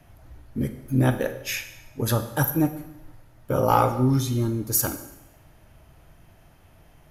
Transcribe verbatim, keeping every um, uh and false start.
Mikhnevich was of ethnic Belarusian descent.